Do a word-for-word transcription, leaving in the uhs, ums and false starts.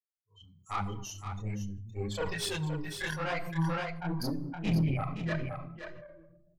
Het is een vergelijk uit India.